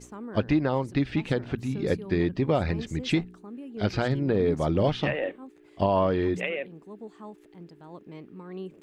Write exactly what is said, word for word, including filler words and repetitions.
Og det navn, det fik han, fordi at øh, det var hans métier. Altså han øh, var losser. Ja, ja. Og, øh, ja, ja.